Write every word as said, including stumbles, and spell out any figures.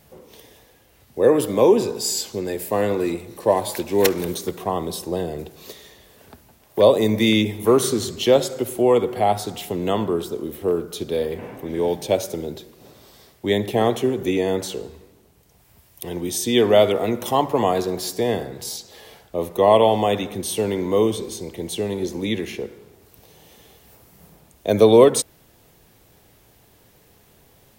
Where was Moses when they finally crossed the Jordan into the promised land? Well, in the verses just before the passage from Numbers that we've heard today from the Old Testament, we encounter the answer. And we see a rather uncompromising stance of God Almighty concerning Moses and concerning his leadership. And the Lord